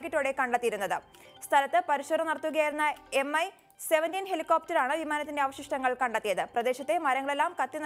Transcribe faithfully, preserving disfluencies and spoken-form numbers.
ോടെ കണ്ടെത്തിയിരുന്നത്. സ്ഥലത്ത് പരിശോധന നടത്തുകയായിരുന്ന എം ഐ സെവൻറ്റീൻ ഹെലികോപ്റ്ററാണ് വിമാനത്തിന്റെ അവശിഷ്ടങ്ങൾ കണ്ടെത്തിയത്. പ്രദേശത്തെ മരങ്ങളെല്ലാം കത്തി